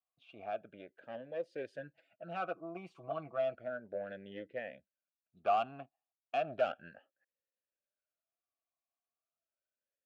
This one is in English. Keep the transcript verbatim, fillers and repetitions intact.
She had to be a Commonwealth citizen and have at least one grandparent born in the U K. Done and done.